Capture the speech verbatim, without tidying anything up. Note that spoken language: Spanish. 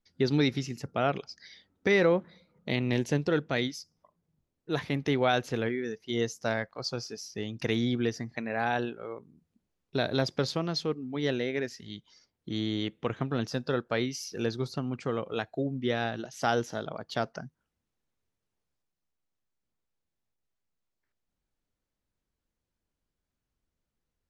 y es muy difícil separarlas. Pero en el centro del país, la gente igual se la vive de fiesta, cosas este, increíbles en general. o- la- las personas son muy alegres y, y, por ejemplo, en el centro del país les gustan mucho lo- la cumbia, la salsa, la bachata.